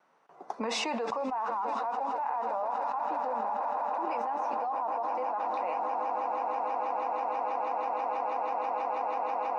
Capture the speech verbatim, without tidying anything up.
Monsieur de Commarin raconta alors rapidement tous les incidents rapportés par Claire.